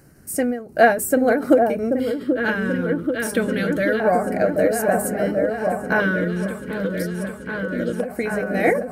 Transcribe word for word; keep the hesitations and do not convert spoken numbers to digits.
Simil- uh, similar looking um, stone out there, rock out there, specimen. Um, a little bit of freezing there.